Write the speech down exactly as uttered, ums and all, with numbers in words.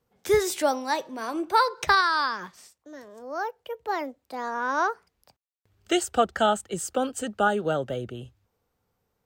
to the Strong Like Mum podcast. Mum, what's a podcast? This podcast is sponsored by Well Baby.